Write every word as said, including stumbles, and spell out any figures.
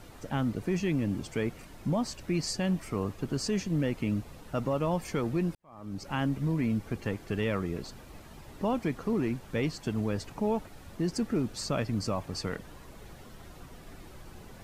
and the fishing industry must be central to decision-making about offshore wind farms and marine protected areas. Padraig Cooley, based in West Cork, is the group's sightings officer.